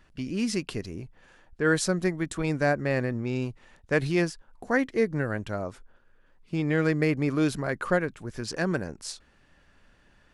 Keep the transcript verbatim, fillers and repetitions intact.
Be easy, Kitty. There is something between that man and me that he is quite ignorant of. He nearly made me lose my credit with his eminence."